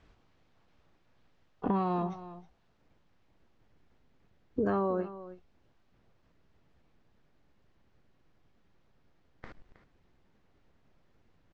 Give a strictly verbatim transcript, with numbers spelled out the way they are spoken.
Ờ, rồi.